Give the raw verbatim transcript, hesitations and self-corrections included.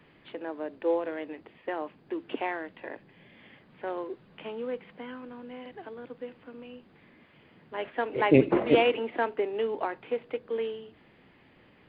of a daughter in itself through character. So can you expound on that a little bit for me? Like some, like creating something new artistically,